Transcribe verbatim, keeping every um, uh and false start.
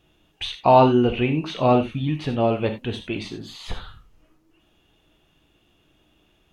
All rings, all fields, and all vector spaces.